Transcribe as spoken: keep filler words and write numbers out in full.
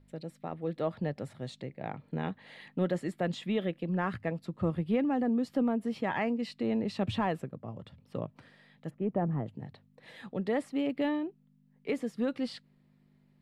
Das war wohl doch nicht das Richtige. Ne? Nur das ist dann schwierig im Nachgang zu korrigieren, weil dann müsste man sich ja eingestehen, ich habe Scheiße gebaut. So, das geht dann halt nicht. Und deswegen ist es wirklich